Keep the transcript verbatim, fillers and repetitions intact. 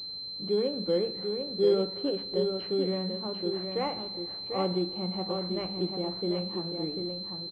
During break, During we will teach the will children teach the how to stretch, or they can have a snack if they are feeling hungry.